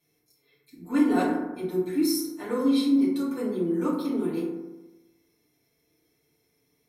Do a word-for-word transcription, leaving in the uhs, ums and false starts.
Gwenole est de plus à l'origine des toponymes Locquénolé.